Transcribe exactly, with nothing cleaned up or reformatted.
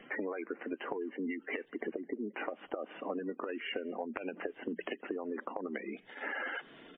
Labour for the Tories and UKIP because they didn't trust us on immigration, on benefits, and particularly on the economy.